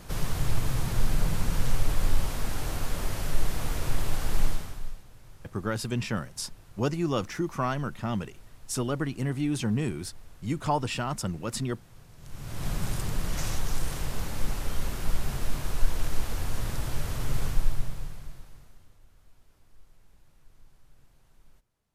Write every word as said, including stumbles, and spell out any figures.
Progressive Insurance. Whether you love true crime or comedy, celebrity interviews or news, you call the shots on what's in your...